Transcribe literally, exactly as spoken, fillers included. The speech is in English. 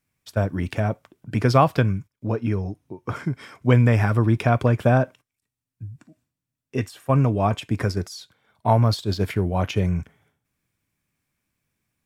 that recap, because often what you'll, when they have a recap like that, it's fun to watch because it's almost as if you're watching